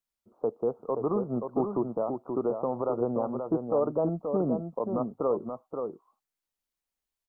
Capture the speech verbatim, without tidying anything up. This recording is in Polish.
przecież odróżnić uczucia, które są wrażeniami czysto organicznymi od nastrojów.